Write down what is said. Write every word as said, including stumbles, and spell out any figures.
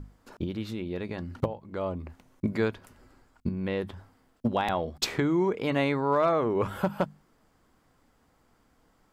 E D G yet again. Shotgun. Good. Mid. Wow. Two in a row.